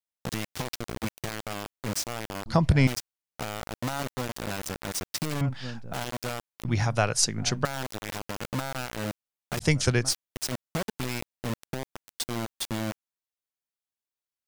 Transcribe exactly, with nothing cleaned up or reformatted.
the culture that we have inside our companies, uh, as management and as a, as a team, and uh, we have that at Signature Brands, and we have that at Mana, and I think that it's, it's incredibly important to, to